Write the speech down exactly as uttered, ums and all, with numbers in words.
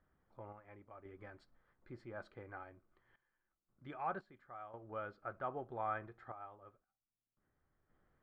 monoclonal antibody against P C S K nine. The Odyssey trial was a double-blind trial of